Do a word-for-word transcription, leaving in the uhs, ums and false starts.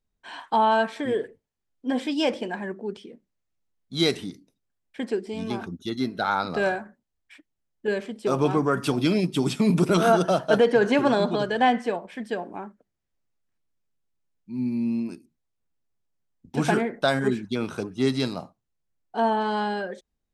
啊，是，那是液体呢还是固体？液体，是酒精已经吗？很接近答案对，了。是，对，是酒呃，不不吗？不，酒精酒精不能喝，呃，呃，对，酒精不酒能喝的，精不能。但酒是酒吗？嗯，不是，就反正但不是。是已经很接近了。呃，